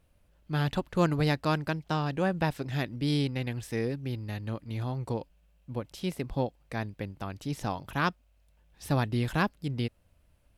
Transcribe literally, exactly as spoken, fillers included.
มาทบทวนไวยากรณ์กันต่อด้วยแบบฝึกหัด B ในหนังสือมินนาโนะนิฮงโกะบทที่สิบหกกันเป็นตอนที่สองครับสวัสดีครับยินดี